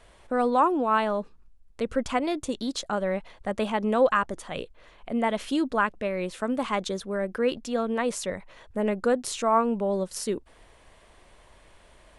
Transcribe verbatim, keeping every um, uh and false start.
For a long while, they pretended to each other that they had no appetite, and that a few blackberries from the hedges were a great deal nicer than a good strong bowl of soup.